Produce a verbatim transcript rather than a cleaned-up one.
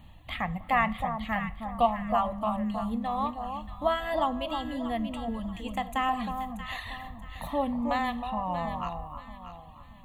สถานการณ์ของทางกองเราตอนนี้เนาะว่าเราไม่ได้มีเงินทุนที่จะจ้างคนมากพอ